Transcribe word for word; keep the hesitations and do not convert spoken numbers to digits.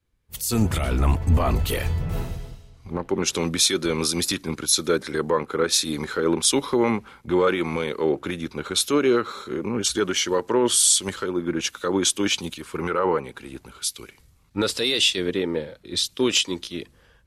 в Центральном банке. Напомню, что мы беседуем с заместителем председателя Банка России Михаилом Суховым. Говорим мы о кредитных историях. Ну и следующий вопрос, Михаил Игоревич, каковы источники формирования кредитных историй? В настоящее время источники